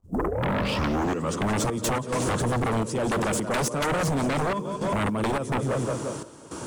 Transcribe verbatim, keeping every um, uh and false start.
Además, como nos ha dicho el jefe provincial de tráfico, a esta hora, sin embargo, normalidad.